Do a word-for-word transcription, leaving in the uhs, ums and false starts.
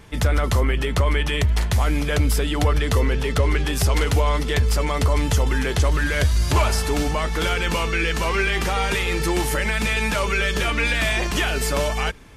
It's a comedy, comedy. And them say you have the comedy, comedy. So me won't get someone come trouble, trouble. Bust two buckle of the bubbly, bubbly. Call in two friend and then double, double. Girl, so I